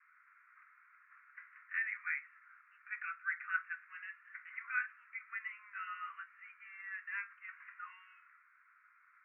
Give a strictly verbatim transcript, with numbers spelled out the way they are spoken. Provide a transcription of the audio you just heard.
Anyway, we'll pick our three contest winners, and you guys will be winning, uh, let's see here, napkins, no...